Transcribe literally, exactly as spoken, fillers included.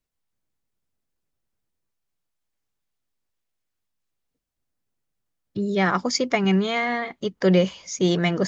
Iya, aku sih pengennya itu deh, si mango